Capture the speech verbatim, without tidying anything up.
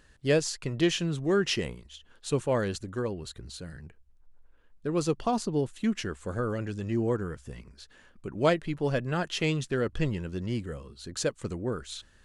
Yes, conditions were changed, so far as the girl was concerned. There was a possible future for her under the new order of things, but white people had not changed their opinion of the Negroes, except for the worse.